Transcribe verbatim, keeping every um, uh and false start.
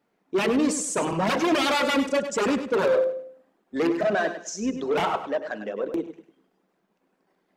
यांनी संभाजी महाराजांचं चरित्र लेखनाची धुरा आपल्या खांद्यावर घेतली.